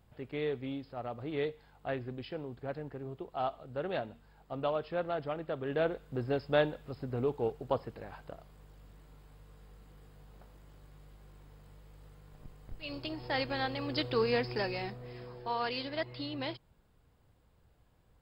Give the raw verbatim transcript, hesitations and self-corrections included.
કે વી સારાભાઈએ આ એક્ઝિબિશનનું ઉદ્ઘાટન કર્યું હતું। આ દરમિયાન અમદાવાદ શહેરના જાણીતા બિલ્ડર, બિઝનેસમેન, પ્રસિદ્ધ લોકો ઉપસ્થિત રહ્યા હતા। पेंटिंग सारी बनाने मुझे टू इयर्स लगे हैं और ये जो मेरा थीम है